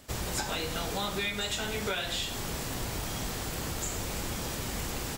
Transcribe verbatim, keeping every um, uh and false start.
That's why you don't want very much on your brush.